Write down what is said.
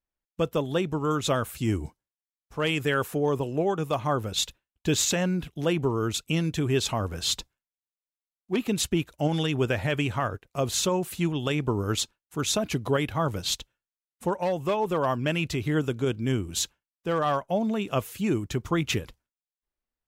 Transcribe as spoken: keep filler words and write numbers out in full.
but the laborers are few. Pray therefore the Lord of the harvest to send laborers into his harvest." We can speak only with a heavy heart of so few laborers for such a great harvest. For although there are many to hear the good news, there are only a few to preach it.